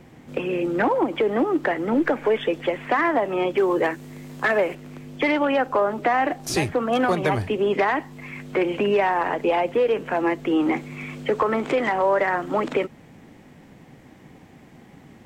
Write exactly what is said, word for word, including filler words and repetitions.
Eh, no, yo nunca, nunca fue rechazada mi ayuda. A ver, yo le voy a contar sí, más o menos cuénteme. Mi actividad del día de ayer en Famatina. Yo comencé en la hora muy temprana.